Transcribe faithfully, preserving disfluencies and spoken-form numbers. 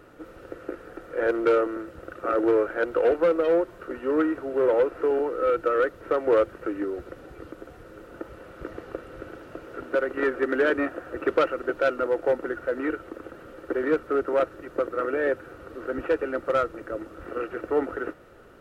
And um, I will hand over now to Yuri, who will also uh, direct some words to you. Дорогие земляне, экипаж орбитального комплекса «Мир» приветствует вас и поздравляет с замечательным праздником, с Рождеством Христа.